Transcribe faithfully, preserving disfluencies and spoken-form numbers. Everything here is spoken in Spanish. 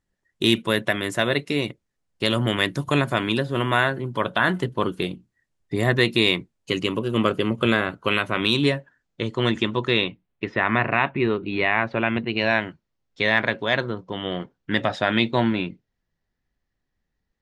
Y pues también saber que, que los momentos con la familia son los más importantes, porque fíjate que, que el tiempo que compartimos con la, con la familia es como el tiempo que, que se va más rápido y ya solamente quedan, quedan recuerdos, como me pasó a mí con mi,